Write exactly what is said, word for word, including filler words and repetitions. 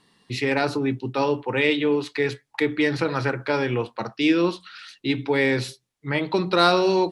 quisiera su diputado por ellos, qué, qué piensan acerca de los partidos, y pues me he encontrado